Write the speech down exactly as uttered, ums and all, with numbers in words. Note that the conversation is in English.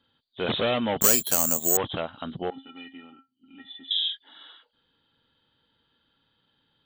The thermal breakdown of water and water radiolysis